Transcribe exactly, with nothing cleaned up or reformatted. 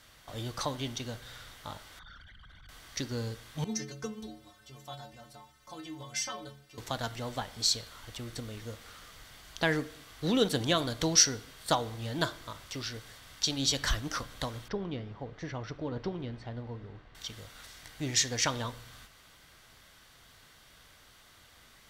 啊，也就靠近这个啊这个拇指的根部啊，就发达比较早；靠近往上呢，就发达比较晚一些啊，就是这么一个。但是无论怎么样呢，都是早年呢啊，就是经历一些坎坷，到了中年以后，至少是过了中年才能够有这个运势的上扬。